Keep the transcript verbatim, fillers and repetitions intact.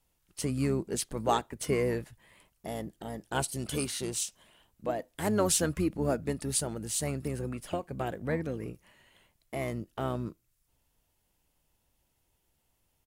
to you is provocative and, and ostentatious, but I know some people who have been through some of the same things, and we talk about it regularly. And um,